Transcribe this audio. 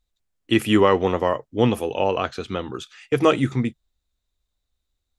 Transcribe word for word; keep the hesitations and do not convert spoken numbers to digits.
if you are one of our wonderful all access members. If not, you can be